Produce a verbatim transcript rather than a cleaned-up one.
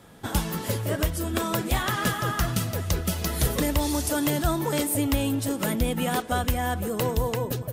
Ne bomutonero mwezi n'enjuba n'ebyapa byabyo